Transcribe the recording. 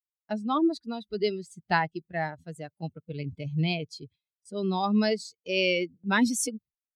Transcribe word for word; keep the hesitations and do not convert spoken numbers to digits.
As normas que nós podemos citar aqui para fazer a compra pela internet são normas é, mais de